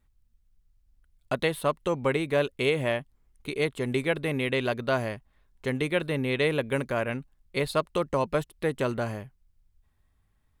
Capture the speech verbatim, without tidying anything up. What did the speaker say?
ਅਤੇ ਸਭ ਤੋਂ ਬੜੀ ਗੱਲ ਇਹ ਹੈ ਕਿ ਇਹ ਚੰਡੀਗੜ੍ਹ ਦੇ ਨੇੜੇ ਲੱਗਦਾ ਹੈ ਚੰਡੀਗੜ੍ਹ ਦੇ ਨੇੜੇ ਲੱਗਣ ਕਾਰਨ ਇਹ ਸਭ ਤੋਂ ਟੋਪਐਸਟ 'ਤੇ ਚੱਲਦਾ ਹੈ।